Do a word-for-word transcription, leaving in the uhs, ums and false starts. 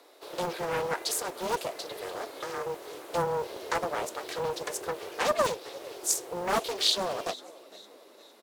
in her own right, just like you get to develop um, in other ways by coming to this conference. Maybe it's making sure that